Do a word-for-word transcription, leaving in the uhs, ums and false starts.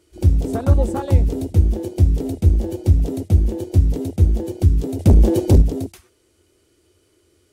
Saludos, Ale.